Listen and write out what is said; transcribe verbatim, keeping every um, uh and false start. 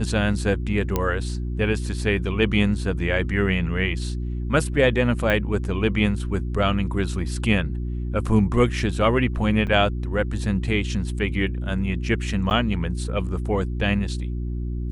sons of Diodorus, that is to say, the Libyans of the Iberian race, must be identified with the Libyans with brown and grizzly skin, of whom Brugsch has already pointed out the representations figured on the Egyptian monuments of the fourth dynasty.